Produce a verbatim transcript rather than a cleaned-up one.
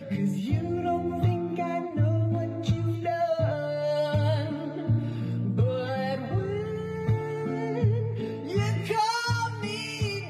'Cause you don't think I know what you've done, but when you call me